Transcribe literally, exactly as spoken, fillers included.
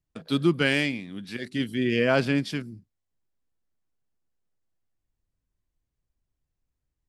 Tudo bem, o dia que vier a gente.